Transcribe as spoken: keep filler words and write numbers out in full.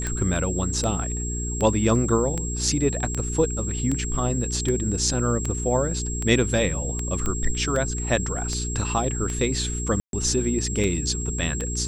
Cucumetto one side, while the young girl, seated at the foot of a huge pine that stood in the center of the forest, made a veil of her picturesque headdress to hide her face from the lascivious gaze of the bandits.